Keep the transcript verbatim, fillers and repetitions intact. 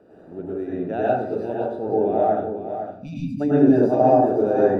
with the gas, the fluxable wire. Clean this off with a